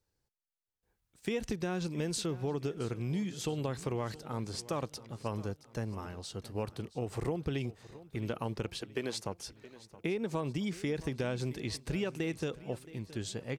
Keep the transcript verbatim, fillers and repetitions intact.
veertigduizend mensen worden er nu zondag verwacht aan de start van de ten miles. Het wordt een overrompeling in de Antwerpse binnenstad. Een van die veertigduizend is triatlete of intussen